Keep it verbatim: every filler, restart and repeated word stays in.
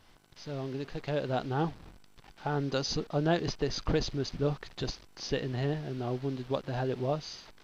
So I'm going to click out of that now. And I noticed this Christmas look just sitting here, and I wondered what the hell it was.